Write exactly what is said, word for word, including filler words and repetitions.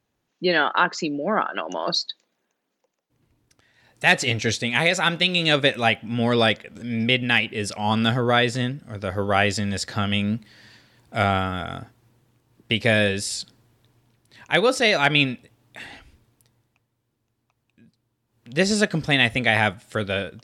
you know, oxymoron almost. That's interesting. I guess I'm thinking of it like more like midnight is on the horizon, or the horizon is coming. Uh, because I will say, I mean, this is a complaint I think I have for the